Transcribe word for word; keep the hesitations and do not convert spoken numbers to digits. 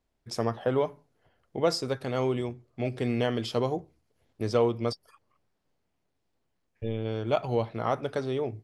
سمك حلوة. وبس ده كان أول يوم. ممكن نعمل شبهه، نزود مثلا. آه لا، هو احنا قعدنا كذا يوم.